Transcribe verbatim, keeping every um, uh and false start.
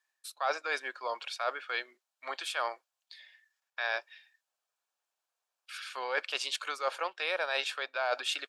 quase dois mil quilômetros, sabe? Foi muito chão. É, foi porque a gente cruzou a fronteira, né? A gente foi da, do Chile